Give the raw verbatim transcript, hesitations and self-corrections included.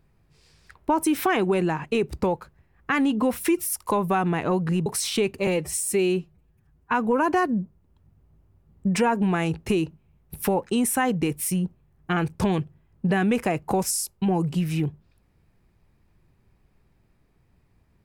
but e fine wella, Abe talk, and e go fit cover my ugly box. Shake head say, I go rather drag my tay for inside dirty and turn than make I cost more give you.